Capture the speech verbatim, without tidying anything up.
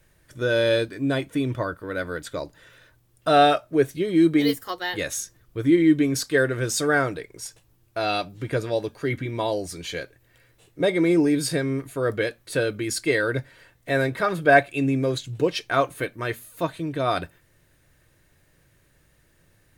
the night theme park or whatever it's called. Uh, with Yu Yu being... It is called that? Yes. With Yu Yu being scared of his surroundings. Uh, because of all the creepy malls and shit. Megumi leaves him for a bit to be scared, and then comes back in the most butch outfit. My fucking god.